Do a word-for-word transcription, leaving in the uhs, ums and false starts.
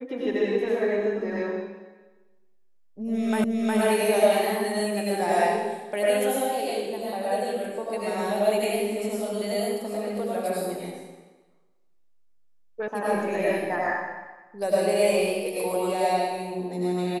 que quieres hacer el dedo. Ma- María natural. Pero eso es que la palabra del cuerpo que más requiere son los dedos, justamente por las uñas. Pues así sería. Lo de Ecolia, de manera